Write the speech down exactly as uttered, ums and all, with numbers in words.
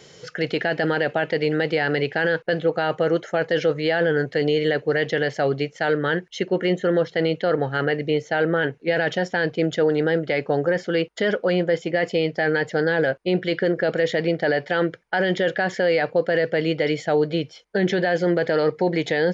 criticat de mare parte din media americană pentru că a apărut foarte jovial în întâlnirile cu regele saudit Salman și cu prințul moștenitor Mohammed bin Salman, iar aceasta în timp ce unii membri ai Congresului cer o investigație internațională, implicând că președintele Trump ar încerca să îi acopere pe liderii saudiți. În ciuda zâmbetelor publice,